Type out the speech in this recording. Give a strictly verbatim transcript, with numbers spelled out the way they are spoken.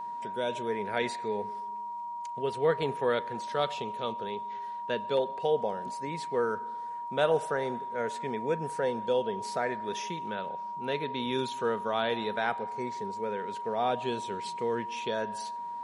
after graduating high school, was working for a construction company that built pole barns. These were metal framed, or excuse me, wooden framed buildings sided with sheet metal. And they could be used for a variety of applications, whether it was garages or storage sheds,